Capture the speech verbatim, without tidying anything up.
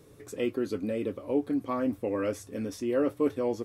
acres of native oak and pine forest in the Sierra foothills